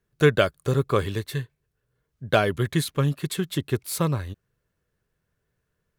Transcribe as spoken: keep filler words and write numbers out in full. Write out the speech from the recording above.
ମତେ ଡାକ୍ତର କହିଲେ ଯେ ଡାଇବେଟିସ୍ ପାଇଁ କିଛି ଚିକିତ୍ସା ନାହିଁ ।